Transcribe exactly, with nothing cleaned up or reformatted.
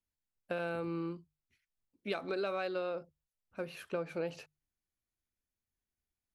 Ähm, ja, mittlerweile habe ich, glaube ich, schon echt